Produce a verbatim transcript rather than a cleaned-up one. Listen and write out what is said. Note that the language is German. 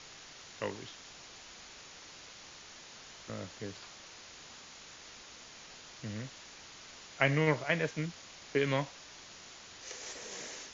glaube ich. Ah, okay. Mhm. Ein, nur noch ein Essen? Für immer?